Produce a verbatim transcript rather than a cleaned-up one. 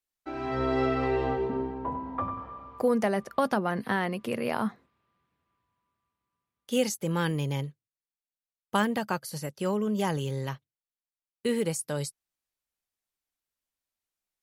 Kuuntelet Otavan äänikirjaa. Kirsti Manninen. Panda kaksoset joulun jäljillä. yhdestoista